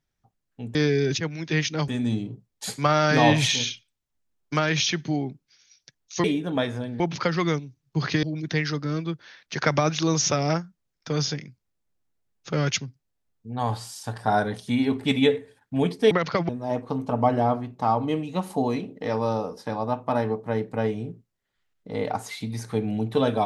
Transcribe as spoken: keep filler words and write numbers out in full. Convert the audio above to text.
Porque tinha muita gente na rua. Entendi. Nossa. Mas. Mas, tipo. Foi Ainda mais ainda. bobo ficar jogando. Porque muita gente jogando, tinha acabado de lançar. Então, assim. Foi ótimo. Nossa, cara, que eu queria muito ter. Uma época boa. Na época eu não trabalhava e tal. Minha amiga foi, ela saiu lá da Paraíba pra ir pra aí. É, assistir, disse que foi muito legal.